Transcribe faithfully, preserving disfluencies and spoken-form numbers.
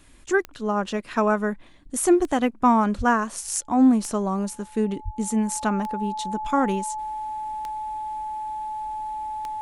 Strict logic, however, the sympathetic bond lasts only so long as the food is in the stomach of each of the parties.